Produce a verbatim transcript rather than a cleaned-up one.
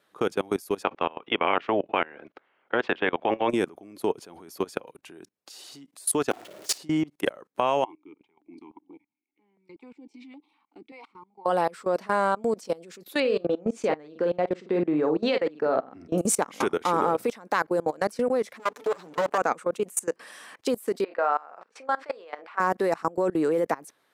客将会缩小到一百二十五万人，而且这个观光业的工作将会缩小至七缩小七点八万个这个工作岗位。嗯，也就是说，其实呃，对韩国来说，它目前就是最明显的一个，应该就是对旅游业的一个影响了。嗯、是的，是的，啊、呃，非常大规模。那其实我也是看到很多很多报道说，这次这次这个新冠肺炎，它对韩国旅游业的打击